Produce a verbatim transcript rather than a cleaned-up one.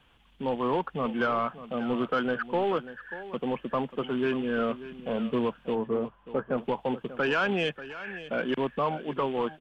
новые окна для музыкальной школы, потому что там, к сожалению, было все уже в совсем плохом состоянии. И вот нам удалось